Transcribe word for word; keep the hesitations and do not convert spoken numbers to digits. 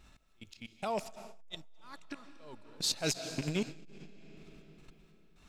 G Health, and Doctor Bogus has been